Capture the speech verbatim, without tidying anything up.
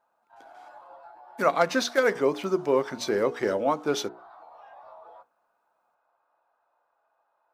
You know, I just got to go through the book and say, okay, I want this